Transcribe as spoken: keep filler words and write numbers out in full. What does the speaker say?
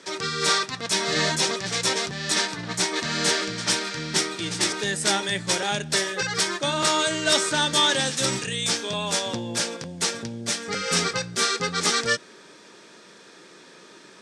Quisiste a mejorarte con los amores de un rico.